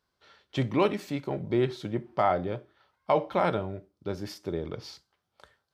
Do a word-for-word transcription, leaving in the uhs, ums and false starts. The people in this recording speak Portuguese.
Te glorificam o berço de palha ao clarão das estrelas.